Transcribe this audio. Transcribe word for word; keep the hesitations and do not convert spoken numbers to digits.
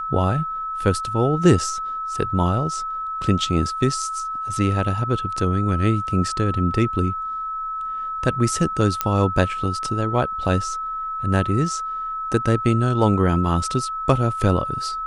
"Why, first of all, this," said Miles, clenching his fists, as he had a habit of doing when anything stirred him deeply, "that we set those vile bachelors to their right place, and that is, that they be no longer our masters, but our fellows."